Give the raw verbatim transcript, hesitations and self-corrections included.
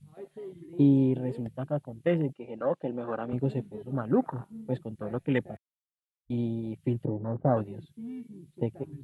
Y resulta que acontece que no, que el mejor amigo se puso maluco, pues con todo lo que le pasó y filtró unos audios de que,